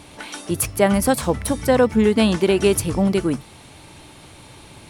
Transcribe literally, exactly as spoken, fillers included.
이 직장에서 접촉자로 분류된 이들에게 제공되고 있다.